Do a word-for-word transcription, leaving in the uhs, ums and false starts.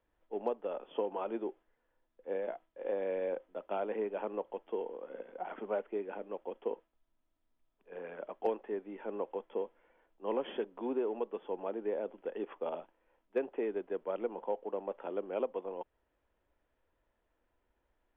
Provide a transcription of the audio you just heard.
ummadda Soomaalidu ee ee dhaqaalaheega ha noqoto caafimaadkeega ha noqoto ee aqoonteedii ha noqoto nolosha guud ee ummadda Soomaalida ee aad u daciifka ah danteeda de baarlamaanka qura ma taala meelo badan oo